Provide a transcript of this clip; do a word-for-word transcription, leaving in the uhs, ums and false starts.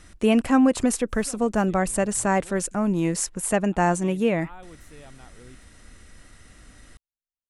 The income which Mister Percival Dunbar set aside for his own use was seven thousand dollars a year.